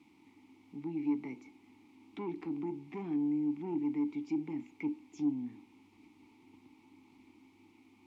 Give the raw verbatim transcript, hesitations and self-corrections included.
Выведать. Только бы данные выведать у тебя, скотина.